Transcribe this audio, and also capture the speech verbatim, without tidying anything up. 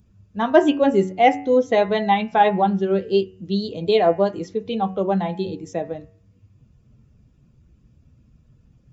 Number sequence is S two seven nine five one zero eight V and date of birth is fifteen October nineteen eighty-seven.